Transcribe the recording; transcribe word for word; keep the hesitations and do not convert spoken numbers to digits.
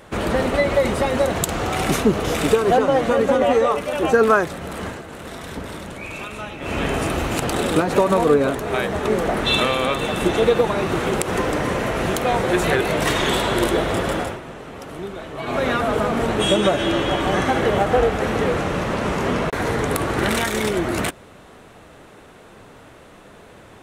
चल चल चल चल भाई फ्लैश कौन हो यार चल भाई